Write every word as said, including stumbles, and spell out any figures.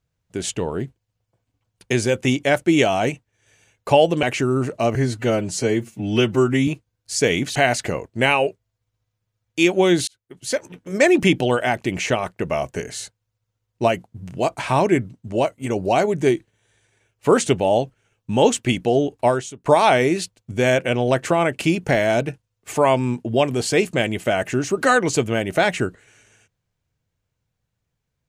this story, is that the F B I called the manufacturer of his gun safe Liberty Safe's passcode. Now, it was many people are acting shocked about this. Like, what? How did what? You know, why would they? First of all, most people are surprised that an electronic keypad from one of the safe manufacturers, regardless of the manufacturer,